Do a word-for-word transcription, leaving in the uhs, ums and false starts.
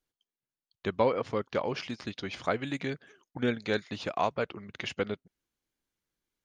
Der Bau erfolgte ausschließlich durch freiwillige, unentgeltliche Arbeit und mit gespendeten